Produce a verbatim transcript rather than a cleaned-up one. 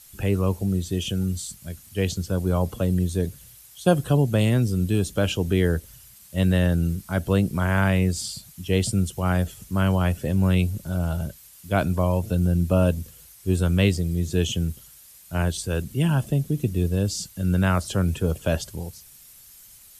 pay local musicians. Like Jason said, we all play music. Just have a couple bands and do a special beer. And then I blinked my eyes. Jason's wife, my wife, Emily, uh, got involved. And then Bud, who's an amazing musician, I uh, said, yeah, I think we could do this. And then now it's turned into a festival.